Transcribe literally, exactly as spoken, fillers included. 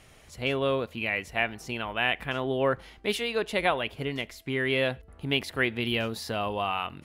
Halo. If you guys haven't seen all that kind of lore, make sure you go check out like Hidden Xperia. He makes great videos, so um,